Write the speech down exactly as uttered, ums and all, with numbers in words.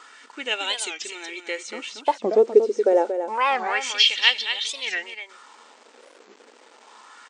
Beaucoup d'avoir accepté mon invitation. Je suis super contente que tu sois là. Ouais, moi aussi, je suis ravie. Merci Mélanie.